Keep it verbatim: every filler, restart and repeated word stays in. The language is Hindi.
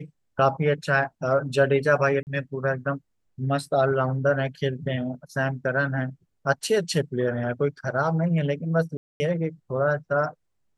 काफी अच्छा है। अ, जडेजा भाई अपने पूरा एकदम मस्त ऑलराउंडर है, खेलते हैं। सैम करन है, अच्छे अच्छे प्लेयर हैं यार, कोई खराब नहीं है, लेकिन बस ये है कि थोड़ा सा